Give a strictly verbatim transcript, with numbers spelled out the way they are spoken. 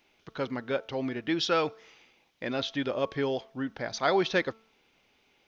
because my gut told me to do so. And let's do the uphill root pass. I always take a